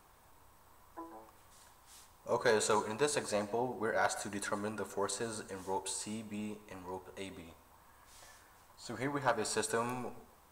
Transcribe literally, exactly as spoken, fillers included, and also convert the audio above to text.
Okay, so in this example, we're asked to determine the forces in rope C B and rope A B. So here we have a system